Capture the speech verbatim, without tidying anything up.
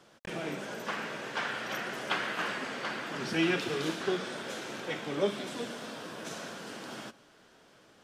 Enseña productos ecológicos